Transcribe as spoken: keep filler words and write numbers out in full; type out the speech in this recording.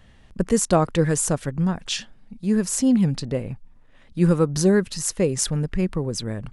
But this doctor has suffered much. You have seen him today. You have observed his face when the paper was read.